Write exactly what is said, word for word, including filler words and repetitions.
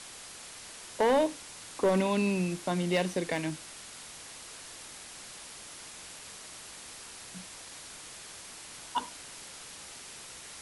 o con un familiar cercano.